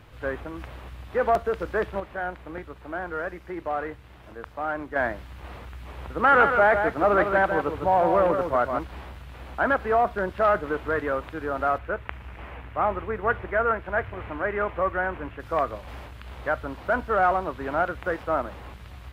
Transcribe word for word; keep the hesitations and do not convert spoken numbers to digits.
Station, give us this additional chance to meet with Commander Eddie Peabody and his fine gang. As a matter of fact, as another example of the Small World Department, I met the officer in charge of this radio studio and outfit, found that we'd worked together in connection with some radio programs in Chicago, Captain Spencer Allen of the United States Army.